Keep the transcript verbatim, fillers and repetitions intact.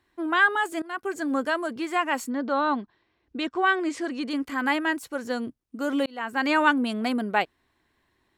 आं मा मा जेंनाफोरजों मोगा मोगि जागासिनो दं, बेखौ आंनि सोरगिदिं थानाय मानसिफोरजों गोरलै लाजानायाव आं मेंनाय मोनबाय।